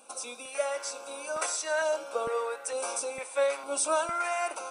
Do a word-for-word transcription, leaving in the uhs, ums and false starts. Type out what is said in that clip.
To the edge of the ocean, borrow a date till your fingers run red.